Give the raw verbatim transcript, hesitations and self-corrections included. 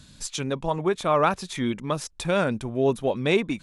upon which our attitude must turn towards what may be